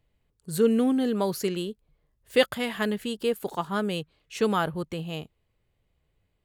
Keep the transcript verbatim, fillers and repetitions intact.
ذو النون الموصلی فقہ حنفی کے فقہا میں شمار ہوتے ہیں۔